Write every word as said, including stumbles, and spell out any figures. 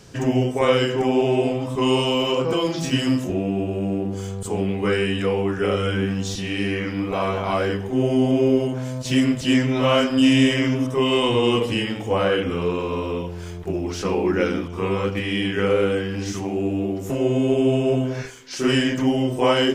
主怀中何等幸福，从未有人醒来哀哭，清静安宁，和平快乐，不受任何的人束缚。水主怀